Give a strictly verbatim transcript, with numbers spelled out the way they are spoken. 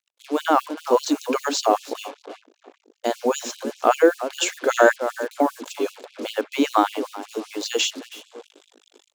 He went out, closing the door softly, and with an utter disregard of the cornfield, made a beeline for the musician.